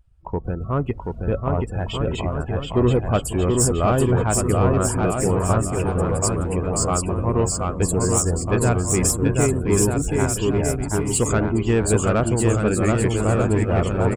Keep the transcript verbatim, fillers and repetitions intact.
کوپنهاگ به آتش کشید. گروه پاتریوت لایو هست که مسلمان‌ها رو به طور زنده در فیسبوک این گروه تصویر سخنگوی وزارت امور خارجه کشور در